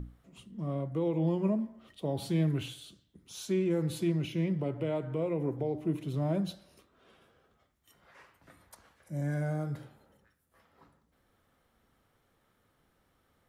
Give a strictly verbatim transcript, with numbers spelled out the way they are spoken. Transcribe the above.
uh, billet aluminum. It's all C N C machined by Bad Bud over at Bulletproof Designs. And